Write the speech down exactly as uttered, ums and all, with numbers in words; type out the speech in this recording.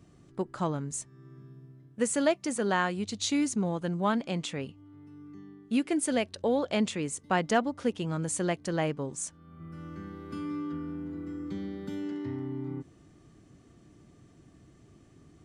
Book columns. The selectors allow you to choose more than one entry. You can select all entries by double-clicking on the selector labels.